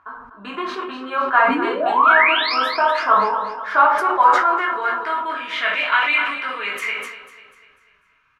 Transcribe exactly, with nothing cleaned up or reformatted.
বিদেশি বিনিয়োগকারীদের বিনিয়োগের প্রস্তাব সহ সবচেয়ে পছন্দের গন্তব্য হিসাবে আবির্ভূত হয়েছে।